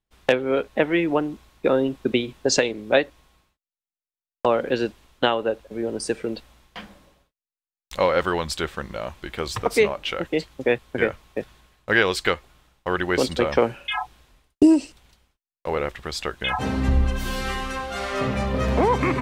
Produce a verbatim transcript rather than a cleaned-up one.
every, everyone going to be the same, right? Or is it now that everyone is different? Oh, everyone's different now, because that's okay. not checked. Okay, okay, okay. Yeah. Okay. Okay, let's go. Already wasting time. Sure. Oh wait, I have to press start game.